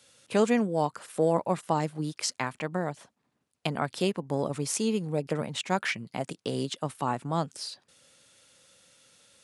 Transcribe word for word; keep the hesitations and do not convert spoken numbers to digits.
Children walk four or five weeks after birth and are capable of receiving regular instruction at the age of five months.